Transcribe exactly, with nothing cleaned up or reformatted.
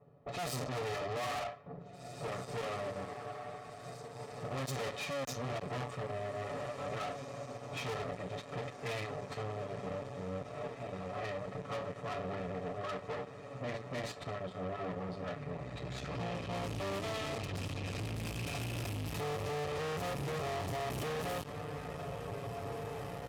It doesn't really a lot, but uh, the ones that I choose really work for me. I'm not sure that I can just pick a alternative either way. I could probably find a way to make it work, but these, these terms are really ones that I can do strong.